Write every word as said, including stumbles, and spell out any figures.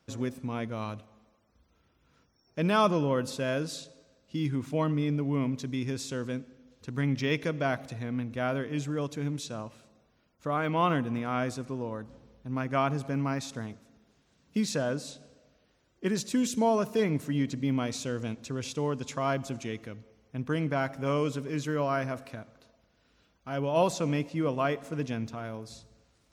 with my God. And now the Lord says, he who formed me in the womb to be his servant, to bring Jacob back to him and gather Israel to himself. For I am honored in the eyes of the Lord, and my God has been my strength. He says, it is too small a thing for you to be my servant, to restore the tribes of Jacob, and bring back those of Israel I have kept. I will also make you a light for the Gentiles,